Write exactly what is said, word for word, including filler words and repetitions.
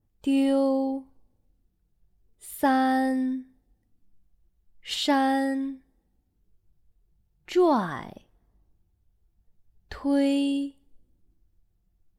丢三山拽推